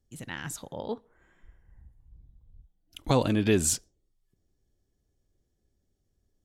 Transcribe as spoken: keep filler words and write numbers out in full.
he's an asshole. Well, and it is